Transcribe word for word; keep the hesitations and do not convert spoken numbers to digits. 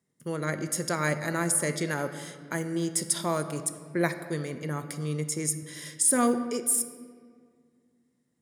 more likely to die. And I said, you know, I need to target black women in our communities. So it's